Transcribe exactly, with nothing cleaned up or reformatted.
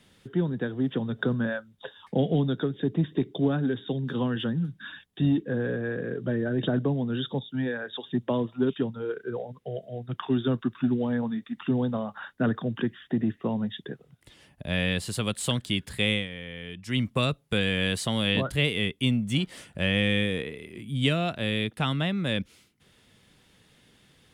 Puis on est arrivé, puis on a comme euh, on, on a comme c'était c'était quoi le son de Grand Gêne. Puis euh, ben avec l'album, on a juste continué euh, sur ces bases-là, puis on a on, on, on a creusé un peu plus loin, on a été plus loin dans, dans la complexité des formes, et cetera. Euh, c'est ça, votre son qui est très euh, dream pop, euh, son euh, ouais. très euh, indie. Il euh, y a euh, quand même. Euh,